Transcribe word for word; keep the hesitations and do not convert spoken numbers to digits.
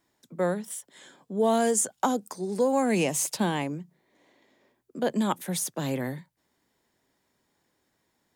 birth was a glorious time, but not for Spider.